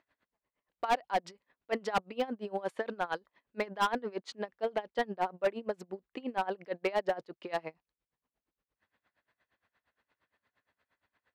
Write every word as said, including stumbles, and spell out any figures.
ਪਰ ਅੱਜ ਪੰਜਾਬੀਆਂ ਦਿਓ ਅਸਰ ਨਾਲ ਮੈਦਾਨ ਵਿੱਚ ਨਕਲ ਦਾ ਝੰਡਾ ਬੜੀ ਮਜ਼ਬੂਤੀ ਨਾਲ ਗੱਡਿਆ ਜਾ ਚੁੱਕਿਆ ਹੈ।